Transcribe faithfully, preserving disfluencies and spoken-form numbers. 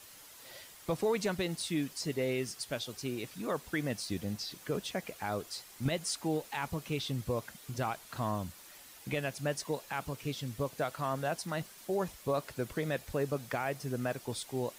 Before we jump into today's specialty, if you are a pre-med student, go check out med school application book dot com. Again, that's med school application book dot com. That's my fourth book, the Pre-Med Playbook Guide to the Medical School